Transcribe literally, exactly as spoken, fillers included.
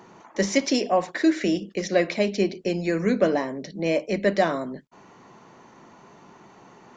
The city of Kufi is located in Yorubaland near Ibadan.